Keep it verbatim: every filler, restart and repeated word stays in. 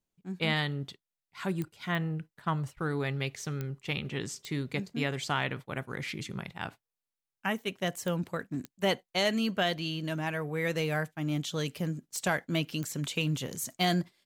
mm-hmm. and how you can come through and make some changes to get mm-hmm. to the other side of whatever issues you might have. I think that's so important that anybody, no matter where they are financially, can start making some changes. And